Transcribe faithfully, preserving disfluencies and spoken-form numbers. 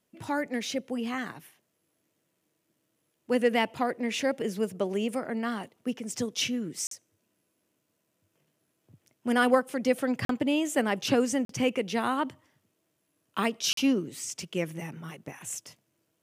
partnership we have, whether that partnership is with a believer or not, we can still choose. When I work for different companies and I've chosen to take a job, I choose to give them my best.